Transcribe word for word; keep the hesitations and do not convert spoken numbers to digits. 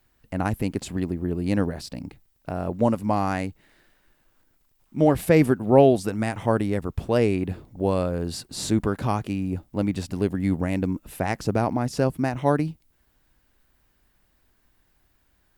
and I think it's really, really interesting. Uh, one of my more favorite roles that Matt Hardy ever played was super cocky, let me just deliver you random facts about myself, Matt Hardy.